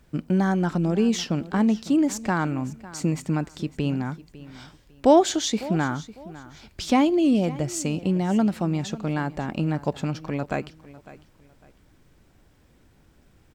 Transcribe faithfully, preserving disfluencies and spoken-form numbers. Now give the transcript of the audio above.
να αναγνωρίσουν αν εκείνες κάνουν συναισθηματική πείνα, πόσο συχνά, ποια είναι η ένταση, είναι άλλο να φάω μια σοκολάτα ή να κόψω ένα σοκολατάκι